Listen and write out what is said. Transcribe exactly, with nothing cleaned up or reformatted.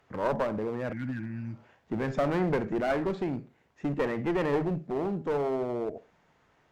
ropa, vender comida rápida. Estoy pensando en invertir algo sin, sin tener que tener algún punto